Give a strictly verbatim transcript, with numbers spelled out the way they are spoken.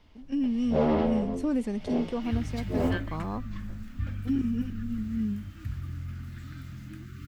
うんうんうんうん、そうですよね。近況話し合ったりとか。うんうんうんうん。